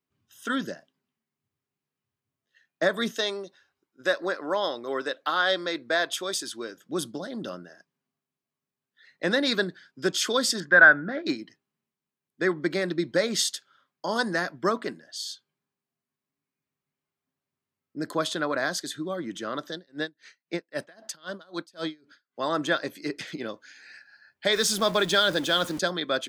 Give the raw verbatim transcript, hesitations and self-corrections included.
through that. Everything that went wrong or that I made bad choices with was blamed on that. And then even the choices that I made, they began to be based on that brokenness. And the question I would ask is, who are you, Jonathan? And then it, at that time, I would tell you, well, I'm John, if it, you know, hey, this is my buddy Jonathan. Jonathan, tell me about